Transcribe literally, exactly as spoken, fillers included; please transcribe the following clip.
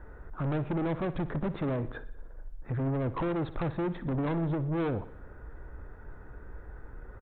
I make him an offer to capitulate, if he will accord this passage with the honours of war.